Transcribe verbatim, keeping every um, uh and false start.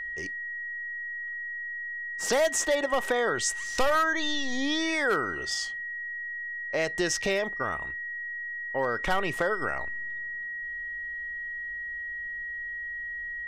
Sad state of affairs. thirty years at this campground or county fairground.